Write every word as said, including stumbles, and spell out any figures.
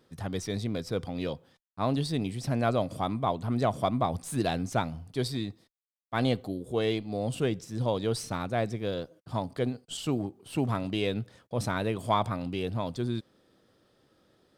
台北市跟新北市的朋友，然后就是你去参加这种环保，他们叫环保自然葬，就是把你的骨灰磨碎之后就撒在这个、哦、跟树树旁边或撒在这个花旁边、哦、就是